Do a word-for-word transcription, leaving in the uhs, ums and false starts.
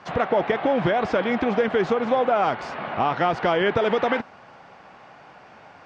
Para qualquer conversa ali entre os defensores do Audax. Arrascaeta, levantamento.